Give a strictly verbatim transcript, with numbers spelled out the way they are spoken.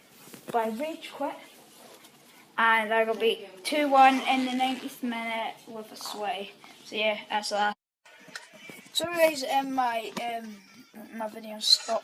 by rage quit. And I got beat two one in the ninetieth minute with a sway. So yeah, that's that. So guys, um, my um, my video stopped